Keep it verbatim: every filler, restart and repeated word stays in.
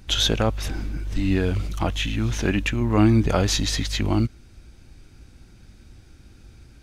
to set up the uh, R T U thirty-two running the I C sixty-one.